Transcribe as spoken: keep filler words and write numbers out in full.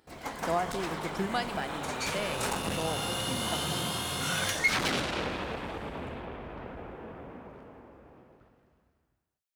너한테 이렇게 불만이 많이 있는데 너 어떻게 생각하냐?